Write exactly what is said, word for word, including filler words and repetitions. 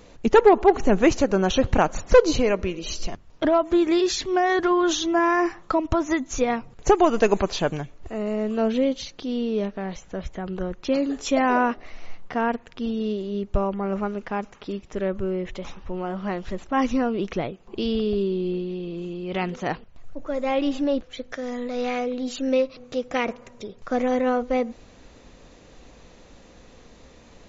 I to było punktem wyjścia do naszych prac. Co dzisiaj robiliście? Robiliśmy różne kompozycje. Co było do tego potrzebne? Yy, nożyczki, jakaś coś tam do cięcia, kartki i pomalowane kartki, które były wcześniej pomalowane przez panią i klej. I ręce. Układaliśmy i przyklejaliśmy takie kartki kolorowe.